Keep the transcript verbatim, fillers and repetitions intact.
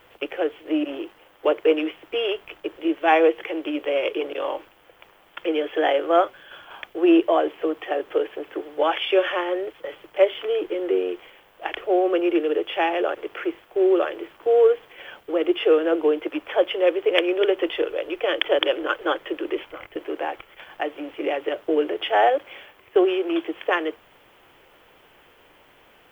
because the what when you speak, it, the virus can be there in your in your saliva. We also tell persons to wash your hands, especially in the at home when you're dealing with a child, or in the preschool, or in the schools, where the children are going to be touching everything. And you know little children, you can't tell them not, not to do this, not to do that, as easily as an older child. So you need to sanitize